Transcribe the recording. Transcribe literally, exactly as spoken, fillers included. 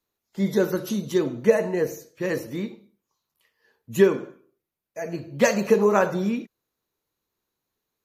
Kija zachi dzieł Gennes Piesdi, dzieł yani Gadi Kanuradi,